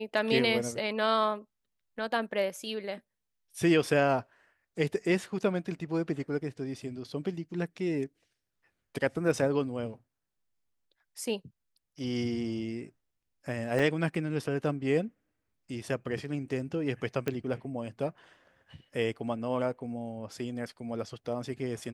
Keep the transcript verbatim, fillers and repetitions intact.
Y Qué también es bueno. eh, no, no tan predecible. Sí, o sea, este es justamente el tipo de película que estoy diciendo. Son películas que tratan de hacer algo nuevo. Sí, Y eh, hay algunas que no les sale tan bien y se aprecia el intento y después están películas como esta, eh, como Anora, como Sinners, como La Sustancia, que siento